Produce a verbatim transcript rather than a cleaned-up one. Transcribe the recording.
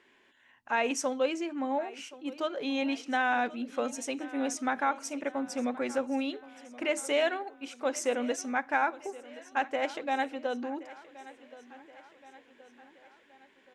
Aí são dois irmãos e, todo, e eles na infância sempre viam esse macaco, sempre acontecia uma coisa ruim. Cresceram, esqueceram desse macaco até chegar na vida adulta.